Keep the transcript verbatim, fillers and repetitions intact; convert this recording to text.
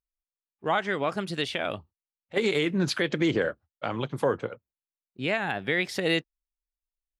Roger, welcome to the show. Hey, Aiden, it's great to be here. I'm looking forward to it. Yeah, very excited